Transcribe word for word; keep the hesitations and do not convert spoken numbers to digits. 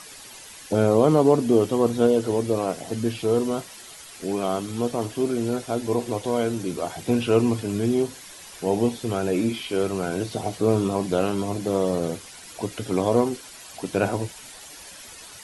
أه وانا برضو يعتبر زيك برضو، انا بحب الشاورما. وعن مطعم سوري ان انا ساعات بروح مطاعم بيبقى حاطين شاورما في المنيو، وابص ما الاقيش شاورما. يعني لسه حاصلة النهارده، انا النهارده كنت في الهرم، كنت رايح